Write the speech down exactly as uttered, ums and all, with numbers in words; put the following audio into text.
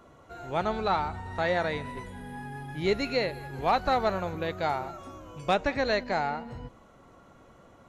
వనంలా తయారైంది. ఎదిగే వాతావరణం లేక, బతకలేక